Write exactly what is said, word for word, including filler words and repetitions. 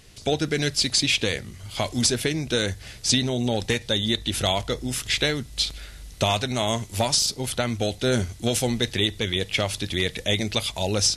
Bodenbenutzungssystem kann herausfinden, sind nun noch detaillierte Fragen aufgestellt, danach, was auf dem Boden, wo vom Betrieb bewirtschaftet wird, eigentlich alles